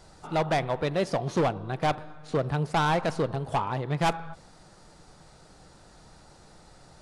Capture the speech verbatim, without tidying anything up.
เราแบ่งออกเป็นได้สองส่วนนะครับส่วนทางซ้ายกับส่วนทางขวาเห็นไหมครับ